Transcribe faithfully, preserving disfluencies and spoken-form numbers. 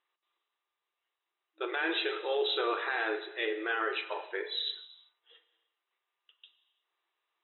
The mansion also has a marriage office.